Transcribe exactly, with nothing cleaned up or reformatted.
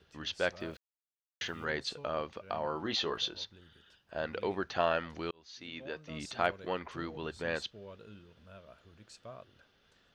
respective rates of our resources. And over time, we'll see that the Type one crew will advance